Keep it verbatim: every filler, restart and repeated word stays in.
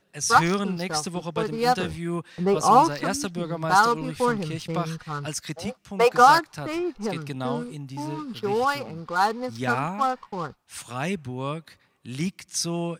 Es hören nächste Woche bei dem Interview, was unser erster Bürgermeister Ulrich von Kirchbach als Kritikpunkt gesagt hat. Es geht genau in diese Richtung. Ja, Freiburg liegt so